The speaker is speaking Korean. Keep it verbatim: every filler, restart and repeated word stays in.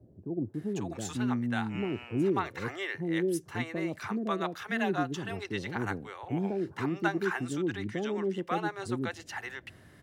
조금 수상합니다. 조금 수상합니다. 음, 사망 당일 앱스타인의 감방 앞 카메라가 촬영이 되지가 않았고요. 담당 간수들의 규정을 비판하면서까지 자리를 비...